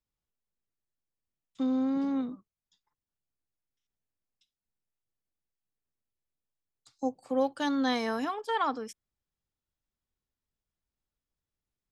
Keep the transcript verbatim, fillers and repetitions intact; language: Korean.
음, 어, 그렇겠네요. 형제라도 있...